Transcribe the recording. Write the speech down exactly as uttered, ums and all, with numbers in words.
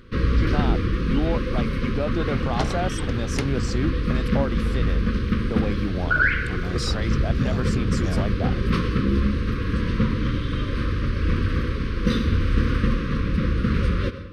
You're not. You like you go through the process and they send you a suit and it's already fitted the way you want it. Oh, nice. It's crazy. I've yeah. never seen suits yeah. like that.